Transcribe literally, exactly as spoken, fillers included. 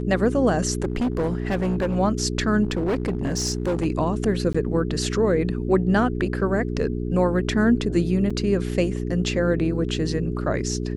Nevertheless, the people, having been once turned to wickedness, though the authors of it were destroyed, would not be corrected, nor return to the unity of faith and charity which is in Christ.